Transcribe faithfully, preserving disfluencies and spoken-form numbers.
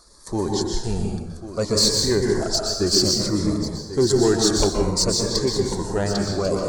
Foolish king, like a spear thrust they sent through me, those words spoken in such a taken for granted way.